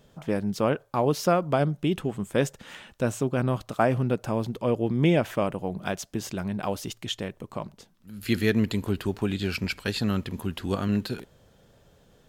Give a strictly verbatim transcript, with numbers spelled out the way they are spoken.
werden soll, außer beim Beethovenfest, das sogar noch dreihunderttausend Euro mehr Förderung als bislang in Aussicht gestellt bekommt. Wir werden mit den Kulturpolitischen sprechen und dem Kulturamt.